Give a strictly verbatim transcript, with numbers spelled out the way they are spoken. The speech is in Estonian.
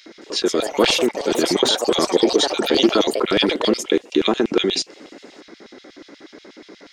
kavatsevad Washington ja Moskva hoogustada Ida-Ukraina konflikti lahendamist.